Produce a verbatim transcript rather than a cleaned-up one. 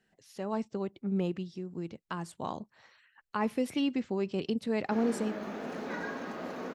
So I thought maybe you would as well. I firstly, before we get into it, I want to say